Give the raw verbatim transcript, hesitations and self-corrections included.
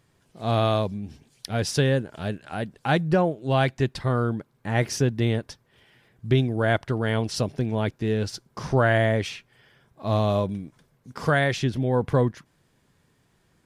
Um, I said I, I I don't like the term accident being wrapped around something like this. Crash. Um, crash is more approach